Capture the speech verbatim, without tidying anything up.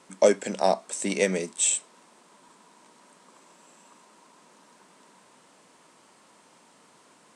open up the image.